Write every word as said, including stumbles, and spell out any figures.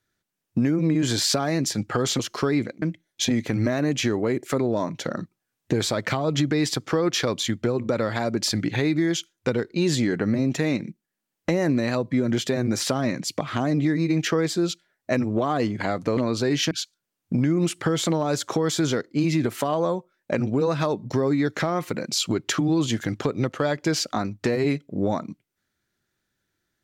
Noom uses science and personal craving so you can manage your weight for the long term. Their psychology-based approach helps you build better habits and behaviors that are easier to maintain. And they help you understand the science behind your eating choices and why you have those realizations. Noom's personalized courses are easy to follow and will help grow your confidence with tools you can put into practice on day one.